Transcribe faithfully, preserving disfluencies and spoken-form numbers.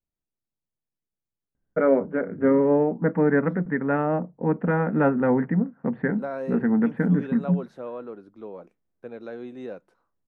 Pero yo, yo- ¿me podría repetir la otra, la, la última opción? La La de segunda opción, influir en la disculpa. bolsa de valores global, tener la habilidad.